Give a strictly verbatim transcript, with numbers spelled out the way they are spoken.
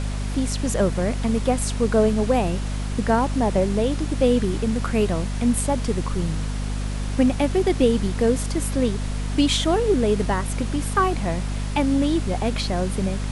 feast was over and the guests were going away, the godmother laid the baby in the cradle and said to the queen, "Whenever the baby goes to sleep, be sure you lay the basket beside her and leave the eggshells in it